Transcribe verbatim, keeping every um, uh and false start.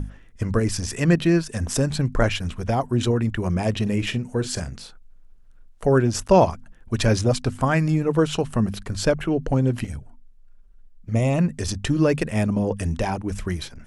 embraces images and sense impressions without resorting to imagination or sense. For it is thought which has thus defined the universal from its conceptual point of view. Man is a two-legged animal endowed with reason.